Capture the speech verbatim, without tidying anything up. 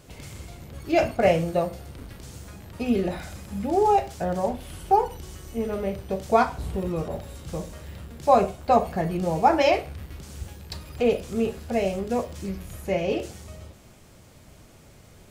Io prendo il due rosso e lo metto qua sul rosso, poi tocca di nuovo a me e mi prendo il sei